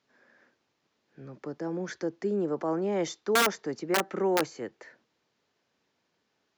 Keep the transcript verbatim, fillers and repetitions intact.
Ну, потому что ты не выполняешь то, что тебя просят.